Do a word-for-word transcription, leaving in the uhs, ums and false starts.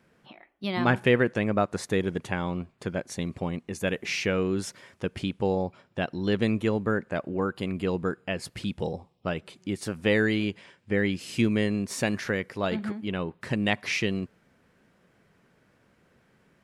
here. You know? My favorite thing about the state of the town, to that same point, is that it shows the people that live in Gilbert, that work in Gilbert as people. Like, it's a very, very human-centric, like, mm-hmm. you know, connection.